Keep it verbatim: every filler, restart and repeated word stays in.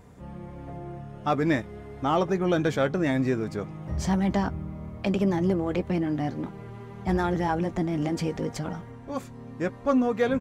ആ പിന്നെ നാളത്തേക്കുള്ള എൻ്റെ ഷർട്ട് ഞാൻ ചെയ്തു വെച്ചോ? സമേട്ടാ, എനിക്ക് നല്ല ബോഡി പെയിൻ ഉണ്ടായിരുന്നു. ഞാൻ നാളെ രാവിലെ തന്നെ എല്ലാം ചെയ്തു വെച്ചോളാം. എപ്പം നോക്കിയാലും